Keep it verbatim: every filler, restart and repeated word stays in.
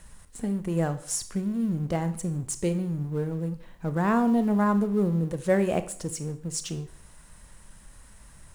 sang the elf, springing and dancing and spinning and whirling around and around the room in the very ecstasy of mischief.